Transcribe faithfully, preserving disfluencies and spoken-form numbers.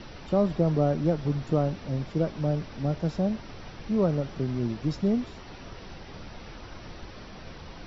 Charles Gamba, Yap Boon Chuan, and Suratman Markasan. You are not familiar with these names?